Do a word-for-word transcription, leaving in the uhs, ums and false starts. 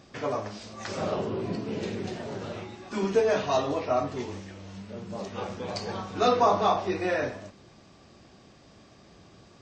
干嘛？ดูจะไงหาลัวสามถูกแล้วบ้าบ้าเพียงไง